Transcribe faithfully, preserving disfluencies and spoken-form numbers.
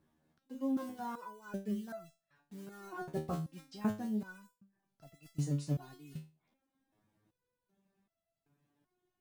Tulungan nga ang awagan na nga at napaggidyatan na katikitisan sa bali.